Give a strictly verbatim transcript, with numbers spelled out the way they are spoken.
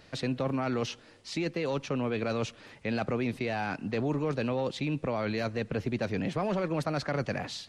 en torno a los siete, ocho, nueve grados en la provincia de Burgos, de nuevo sin probabilidad de precipitaciones. Vamos a ver cómo están las carreteras.